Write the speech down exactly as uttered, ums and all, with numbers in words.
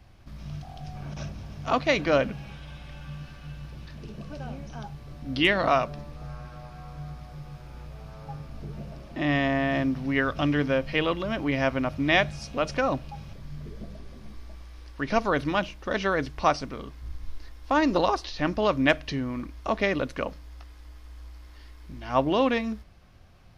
Okay, good. Gear up. And we're under the payload limit. We have enough nets. Let's go. Recover as much treasure as possible. Find the lost temple of Neptune. Okay, let's go. Now loading.